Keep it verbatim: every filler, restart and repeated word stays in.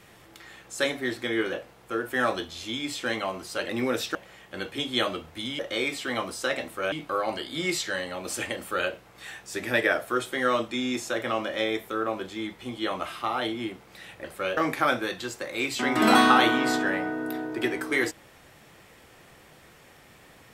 Second finger is going to go to that third finger on the G string on the second, and you want to string, and the pinky on the B, the A string on the second fret, or on the E string on the second fret. So you kind of got first finger on D, second on the A, third on the G, pinky on the high E, and fret. From kind of the, just the A string to the high E string to get the clear.